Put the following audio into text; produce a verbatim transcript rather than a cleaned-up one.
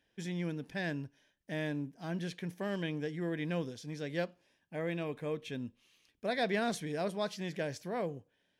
using you in the pen, and I'm just confirming that you already know this. And he's like, yep, I already know, Coach. And But I got to be honest with you, I was watching these guys throw,